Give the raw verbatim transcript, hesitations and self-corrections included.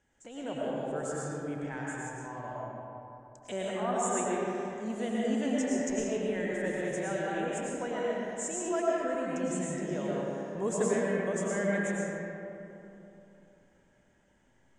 sustainable versus MoviePass's model. And honestly, even even to take it here at face value, the Aces plan seemed like a pretty decent deal. Most Americans, most Americans